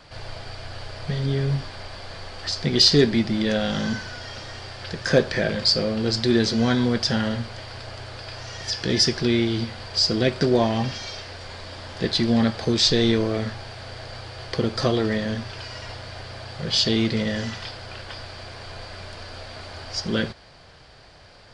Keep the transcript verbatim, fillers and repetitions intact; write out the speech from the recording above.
menu. I think it should be the um, the cut pattern. So let's do this one more time. It's basically select the wall that you want to post or put a color in or shade in. Select